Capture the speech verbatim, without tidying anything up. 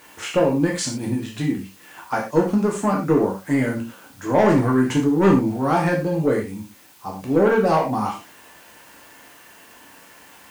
Stole Nixon in his duty. I opened the front door and, drawing her into the room where I had been waiting, I blurted out my